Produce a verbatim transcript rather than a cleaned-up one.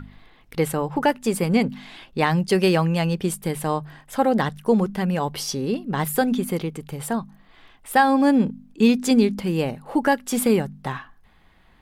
그래서 후각지세는 양쪽의 역량이 비슷해서 서로 낮고 못함이 없이 맞선 기세를 뜻해서 싸움은 일진일퇴의 후각지세였다.